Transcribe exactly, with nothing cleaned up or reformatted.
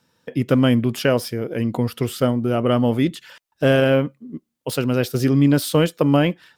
e também do Chelsea em construção de Abramovich, uh, ou seja, mas estas eliminações também